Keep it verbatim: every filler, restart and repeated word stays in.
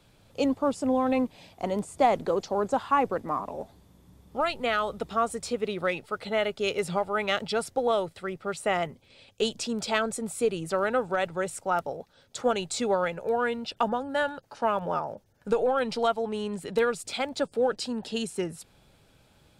in-person learning and instead go towards a hybrid model. Right now, the positivity rate for Connecticut is hovering at just below three percent. eighteen towns and cities are in a red risk level. twenty-two are in orange, among them Cromwell. The orange level means there's ten to fourteen cases